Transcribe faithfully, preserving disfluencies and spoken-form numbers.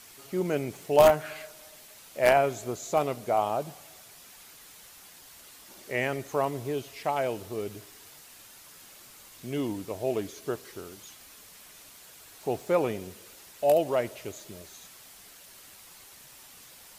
human flesh as the Son of God, and from his childhood knew the Holy Scriptures, fulfilling all righteousness.